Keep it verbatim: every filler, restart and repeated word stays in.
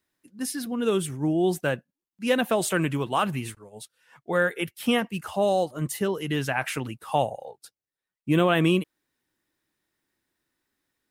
this is one of those rules that the N F L is starting to do a lot of these rules where it can't be called until it is actually called. You know what I mean?